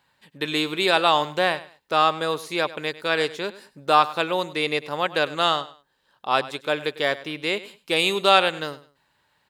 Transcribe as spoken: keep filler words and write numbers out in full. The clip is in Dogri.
डलीवरी आह्‌ला औंदा ऐ तां में उस्सी अपने घरै च दाखल होन देने थमां डरना आं। अज्ज-कल डकैती दे केईं उदाहरण न।